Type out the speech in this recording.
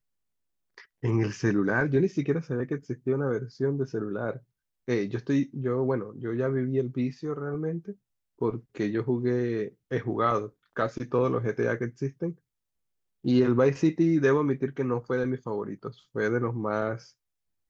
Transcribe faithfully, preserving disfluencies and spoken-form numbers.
En el celular, yo ni siquiera sabía que existía una versión de celular. Eh, yo estoy, yo, bueno, yo ya viví el vicio realmente porque yo jugué, he jugado casi todos los G T A que existen y el Vice City debo admitir que no fue de mis favoritos, fue de los más